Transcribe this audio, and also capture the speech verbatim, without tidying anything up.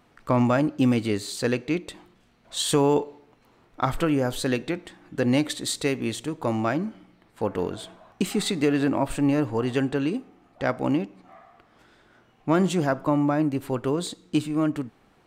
combine images, select it. So after you have selected, the next step is to combine photos. If you see there is an option here horizontally, tap on it. Once you have combined the photos, if you want to